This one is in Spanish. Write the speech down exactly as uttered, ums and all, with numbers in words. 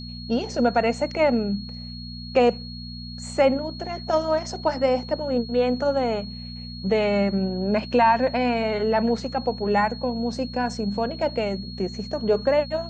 Y eso me parece que, que se nutre todo eso pues de este movimiento de, de mezclar eh, la música popular con música sinfónica que, te insisto, yo creo